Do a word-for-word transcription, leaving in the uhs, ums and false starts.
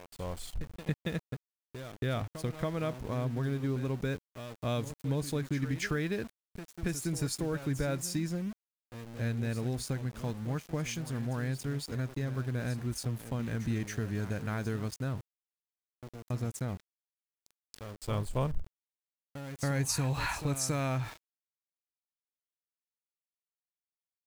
sauce. yeah. Yeah. So coming up, um, we're gonna do a little bit of most likely to be traded, Pistons historically bad season, and then a little segment called More Questions or More Answers, and at the end we're gonna end with some fun N B A trivia that neither of us know. How's that sound? Sounds fun. All right. So let's uh.